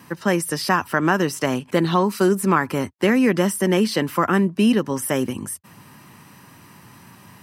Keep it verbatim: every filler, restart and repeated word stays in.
place to shop for Mother's Day than Whole Foods Market. They're your destination for unbeatable savings.